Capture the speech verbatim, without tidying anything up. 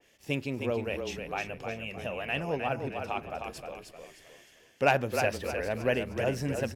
Think and Grow Rich by Napoleon Hill. And I know a lot of people talk about this book, but I've obsessed with it. I've read it dozens of